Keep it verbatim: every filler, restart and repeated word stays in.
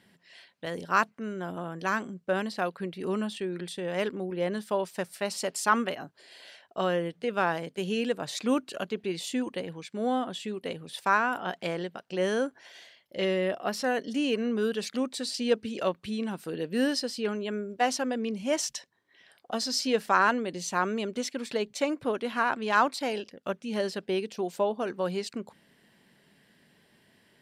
været i retten og en lang børnesagkyndig undersøgelse og alt muligt andet for at få fastsat samværet. Og det, var, det hele var slut, og det blev syv dage hos mor og syv dage hos far, og alle var glade. Øh, og så lige inden mødet er slut, så siger pigen, og pigen har fået det at vide, så siger hun, jamen hvad så med min hest? Og så siger faren med det samme, jamen det skal du slet ikke tænke på, det har vi aftalt, og de havde så begge to forhold, hvor hesten